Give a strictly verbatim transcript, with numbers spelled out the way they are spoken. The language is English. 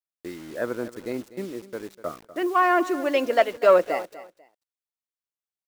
The evidence against him is very strong. Then why aren't you willing to let it go at that?